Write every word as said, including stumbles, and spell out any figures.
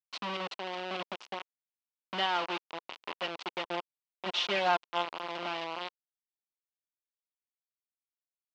Now we can put them together and share our online.